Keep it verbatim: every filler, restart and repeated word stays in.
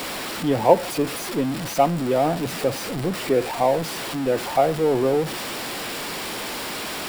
Ihr Hauptsitz in Sambia ist das Woodgate House in der Cairo Road.